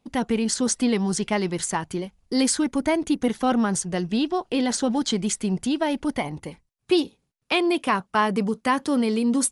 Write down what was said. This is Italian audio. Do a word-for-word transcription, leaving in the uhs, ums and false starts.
Per il suo stile musicale versatile, le sue potenti performance dal vivo e la sua voce distintiva e potente. P. N K ha debuttato nell'industria